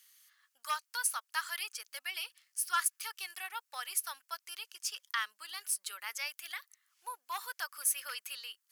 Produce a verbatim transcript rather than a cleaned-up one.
ଗତ ସପ୍ତାହରେ ଯେତେବେଳେ ସ୍ୱାସ୍ଥ୍ୟ କେନ୍ଦ୍ରର ପରିସମ୍ପତ୍ତିରେ କିଛି ଆମ୍ବୁଲାନ୍ସ ଯୋଡ଼ା ଯାଇଥିଲା, ମୁଁ ବହୁତ ଖୁସି ହୋଇଥିଲି।